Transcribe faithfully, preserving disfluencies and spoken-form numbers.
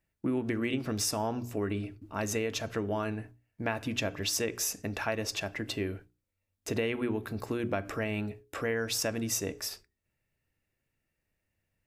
We will be reading from Psalm forty, Isaiah chapter one, Matthew chapter six, and Titus chapter two. Today we will conclude by praying Prayer seventy-six.